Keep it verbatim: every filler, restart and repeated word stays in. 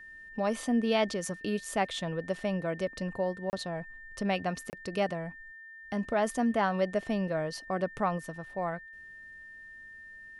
Moisten the edges of each section with the finger dipped in cold water to make them stick together, and press them down with the fingers or the prongs of a fork.